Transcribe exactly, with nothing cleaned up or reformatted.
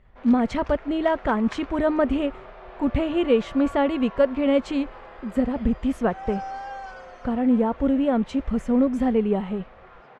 माझ्या पत्नीला कांचीपुरममध्ये कुठेही रेशमी साडी विकत घेण्याची जरा भीतीच वाटते, कारण यापूर्वी आमची फसवणूक झालेली आहे.